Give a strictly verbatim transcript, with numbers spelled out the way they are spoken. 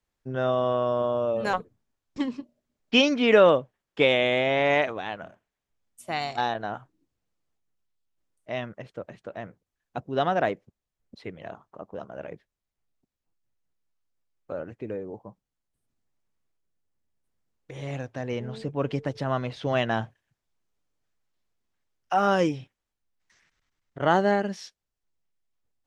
No. No. Kinjiro. ¿Qué? Bueno, Sí. bueno. Em, esto, esto, em. Akudama Drive. Sí, mira, Akudama Drive. Por el estilo de dibujo. Pértale, no sé por qué esta chama me suena. Ay. Radars.